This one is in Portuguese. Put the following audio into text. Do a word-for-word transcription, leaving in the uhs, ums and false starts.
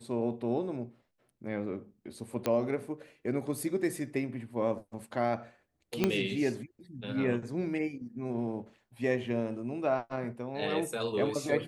sou autônomo, né? Eu, eu sou fotógrafo, eu não consigo ter esse tempo, tipo, ah, vou ficar Um quinze dias, mês. vinte Aham. dias, um mês no, viajando, não dá. Então é, É, um, esse é é uma luxo. viagem